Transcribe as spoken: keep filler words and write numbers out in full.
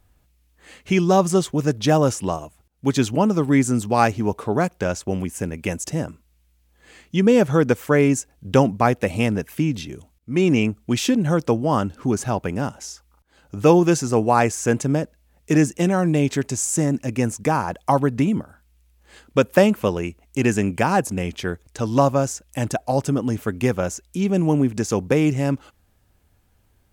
He loves us with a jealous love, which is one of the reasons why he will correct us when we sin against him. You may have heard the phrase, "Don't bite the hand that feeds you," meaning we shouldn't hurt the one who is helping us. Though this is a wise sentiment, it is in our nature to sin against God, our Redeemer. But thankfully, it is in God's nature to love us and to ultimately forgive us even when we've disobeyed him